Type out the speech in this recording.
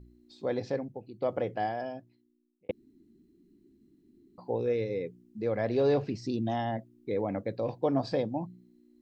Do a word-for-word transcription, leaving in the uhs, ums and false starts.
suele ser un poquito apretada de, de horario de oficina, que bueno, que todos conocemos,